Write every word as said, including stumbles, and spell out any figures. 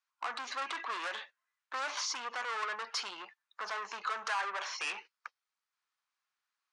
ond i ddweud y gwir, beth sydd ar ôl yn y tŷ byddai ddigon da i werthu?